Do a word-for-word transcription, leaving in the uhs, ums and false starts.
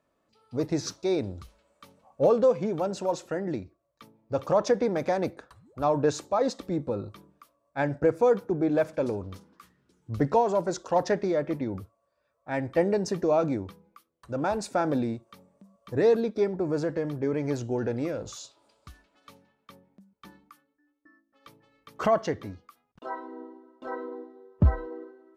with his cane. Although he once was friendly, the crotchety mechanic now despised people and preferred to be left alone. Because of his crotchety attitude and tendency to argue, the man's family rarely came to visit him during his golden years. Crotchety.